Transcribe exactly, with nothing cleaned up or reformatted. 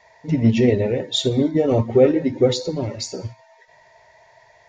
I vestiti di genere somigliano a quelli di questo maestro.